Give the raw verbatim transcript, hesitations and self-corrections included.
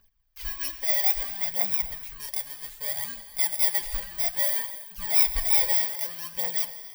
To be fair, that has never happened to me ever before. Ever, ever, has never happened ever, and then like